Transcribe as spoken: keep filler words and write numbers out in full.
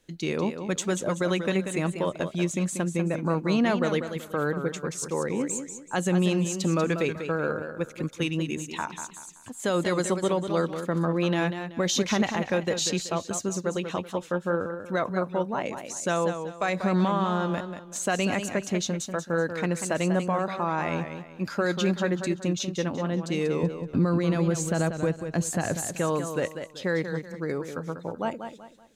do, which was a really good example of using something that Marina really preferred, which were stories, as a means to motivate her with completing these tasks. So there was a little blurb from Marina where she kind of echoed that she felt this was really helpful for her throughout her whole life. So by her mom setting expectations for her, kind of setting the bar high, encouraging her to do things she didn't want to do, Marina was set up with a set of skills that carried her through for her whole life.